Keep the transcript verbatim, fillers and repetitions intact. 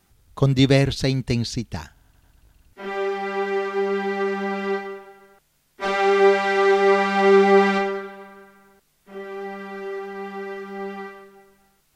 con diversa intensità.